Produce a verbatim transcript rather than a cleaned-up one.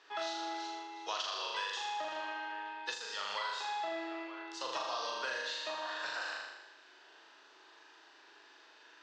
Watch out, little bitch. This is Young West. So pop out, little bitch.